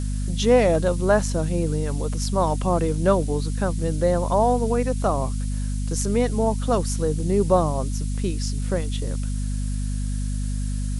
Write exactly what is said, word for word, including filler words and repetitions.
Jed of Lesser Helium with a small party of nobles accompanied them all the way to Thark to cement more closely the new bonds of peace and friendship.